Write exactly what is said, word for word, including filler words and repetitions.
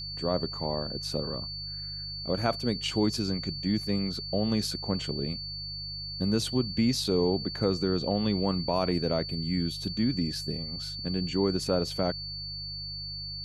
drive a car, et cetera. I would have to make choices and could do things only sequentially. And this would be so because there is only one body that I can use to do these things and enjoy the satisfaction